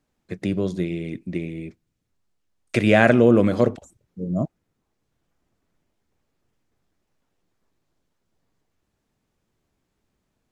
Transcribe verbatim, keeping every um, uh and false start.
objetivos de, de criarlo lo mejor posible, ¿no?